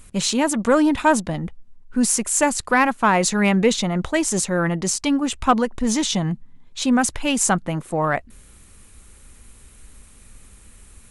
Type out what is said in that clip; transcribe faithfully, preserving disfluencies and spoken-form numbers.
If she has a brilliant husband, whose success gratifies her ambition and places her in a distinguished public position, she must pay something for it.